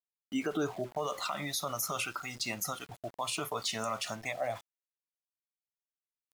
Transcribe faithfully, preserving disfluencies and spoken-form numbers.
一个对湖泊的碳运算的测试可以检测这个湖泊是否起到了沉淀二氧化